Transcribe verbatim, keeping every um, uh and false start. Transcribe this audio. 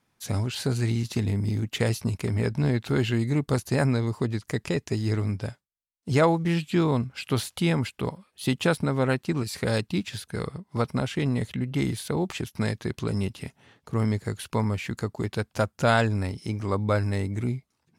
А уж со зрителями и участниками одной и той же игры постоянно выходит какая-то ерунда. Я убежден, что с тем, что сейчас наворотилось хаотического в отношениях людей и сообществ на этой планете, кроме как с помощью какой-то тотальной и глобальной игры,